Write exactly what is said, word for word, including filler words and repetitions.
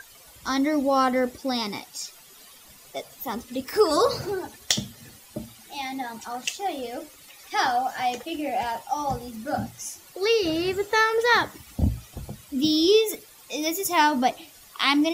underwater planet. That sounds pretty cool. And um, I'll show you how I figure out all these books. Leave a thumbs up. These, this is how, but I'm going to